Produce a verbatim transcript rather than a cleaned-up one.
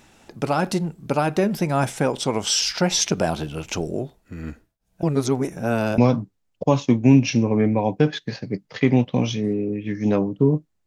But I didn't. But I don't think I felt sort of stressed about it at all. Hmm. One of the uh, Moi, trois secondes, je me remémore un peu parce que ça fait très longtemps que j'ai j'ai vu Naruto.